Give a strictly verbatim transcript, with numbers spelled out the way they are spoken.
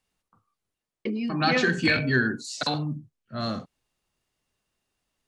Can you I'm not sure if you have your sound. Uh,